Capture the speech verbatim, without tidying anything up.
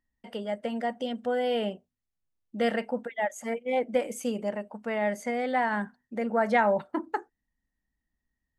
que ella tenga tiempo de, de recuperarse de, de- sí, de recuperarse de la, del guayabo.